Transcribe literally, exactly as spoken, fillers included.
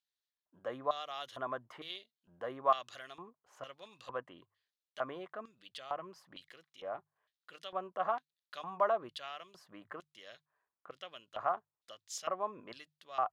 दैवाराधनमध्ये दैवाभरणं सर्वं भवति तमेकं विचारं स्वीकृत्य कृतवन्तः कम्बळविचारं स्वीकृत्य कृतवन्तः तत्सर्वं मिलित्वा